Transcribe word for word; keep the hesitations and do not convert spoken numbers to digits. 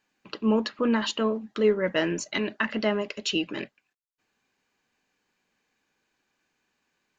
multiple National Blue Ribbons in academic achievement.